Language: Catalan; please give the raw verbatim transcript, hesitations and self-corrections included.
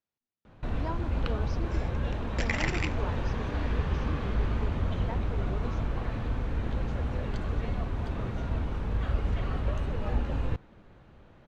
Hi ha una correlació directa entre el nombre d'usuaris que tenen connexió i la quantitat de valor assegurat.